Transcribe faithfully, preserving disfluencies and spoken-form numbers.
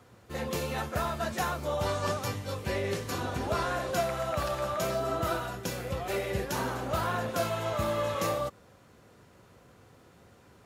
É minha prova de amor. Eduardo, Eduardo.